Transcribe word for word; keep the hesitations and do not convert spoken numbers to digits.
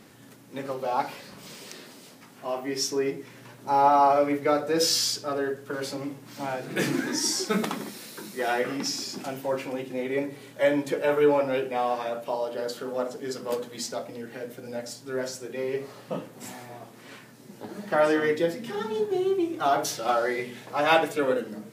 Nickelback, obviously. Uh, we've got this other person, uh, this guy, he's unfortunately Canadian. And to everyone right now, I apologize for what is about to be stuck in your head for the next, the rest of the day. Uh, Carly Rae Jepsen, come here, baby. I'm sorry, I had to throw it in there.